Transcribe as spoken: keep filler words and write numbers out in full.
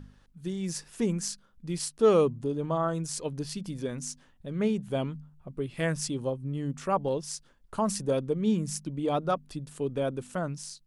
These things disturbed the minds of the citizens and made them, apprehensive of new troubles, consider the means to be adopted for their defense.